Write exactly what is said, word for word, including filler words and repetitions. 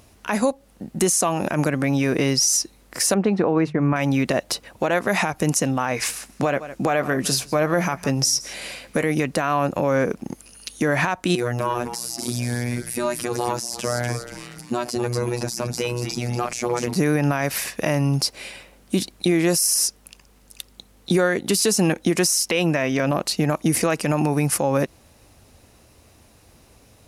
I hope this song I'm going to bring you is something to always remind you that whatever happens in life, whatever, whatever just whatever happens, whether you're down or you're happy or not, you feel like you're lost or not in the moment of something, you're not sure what to do in life, and you you're just you're just just in, you're just staying there. You're not you're not you feel like you're not moving forward.